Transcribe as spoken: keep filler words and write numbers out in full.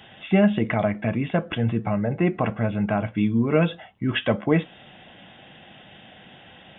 Xia se caracteriza principalmente por presentar figuras yuxtapuestas